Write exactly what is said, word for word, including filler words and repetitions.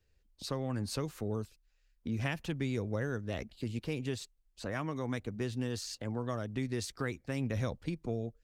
so on and so forth. You have to be aware of that, because you can't just say, I'm going to go make a business and we're going to do this great thing to help people.